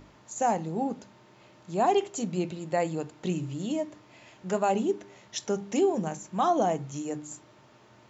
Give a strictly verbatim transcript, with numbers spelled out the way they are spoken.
Салют! Ярик тебе передает привет, говорит, что ты у нас молодец.